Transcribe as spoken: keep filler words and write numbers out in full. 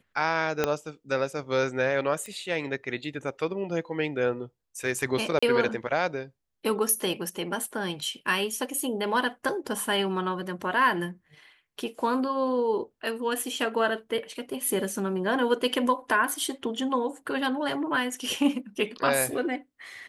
Ah, The Last of, The Last of Us, né? Eu não assisti ainda, acredita? Tá todo mundo recomendando. Você você gostou É, da primeira eu, temporada? eu gostei, gostei bastante. Aí, só que assim, demora tanto a sair uma nova temporada que quando eu vou assistir agora, te- acho que é a terceira, se eu não me engano, eu vou ter que voltar a assistir tudo de novo, porque eu já não lembro mais o que, o que que É, passou, né?